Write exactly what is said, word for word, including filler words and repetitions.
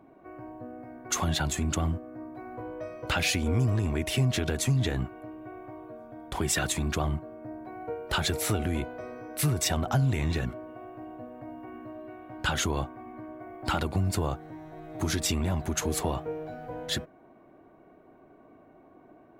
穿上军装，他是以命令为天职的军人；脱下军装，他是自律自强的安联人。他说，他的工作不是尽量不出错，是